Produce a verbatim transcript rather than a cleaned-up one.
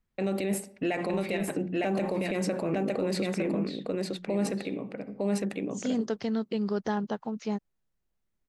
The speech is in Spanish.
no tienes la confianza, la tanta confianza con, tanta con esos confianza con, primos, con esos con ese primos. primo, perdón, con ese primo, perdón. Siento que no tengo tanta confianza.